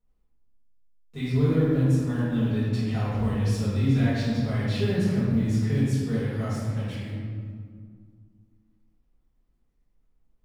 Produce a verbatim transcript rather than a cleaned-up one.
These weather events aren't limited to California, so these actions by insurance companies could spread across the country.